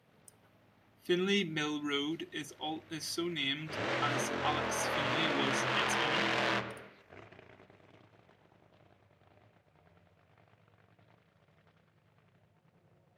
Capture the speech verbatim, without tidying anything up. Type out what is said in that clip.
Finley Mill Road is so named as Alex Finley was its home.